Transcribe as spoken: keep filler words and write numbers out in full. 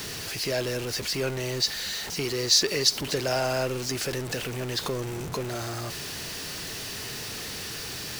oficiales, recepciones, es decir, es, es tutelar diferentes reuniones con, con la